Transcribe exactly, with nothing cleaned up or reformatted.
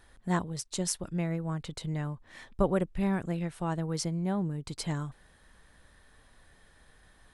That was just what Mary wanted to know, but what apparently her father was in no mood to tell.